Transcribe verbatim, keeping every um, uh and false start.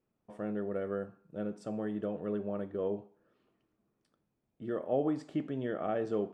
friend or whatever, and it's somewhere you don't really want to go, you're always keeping your eyes open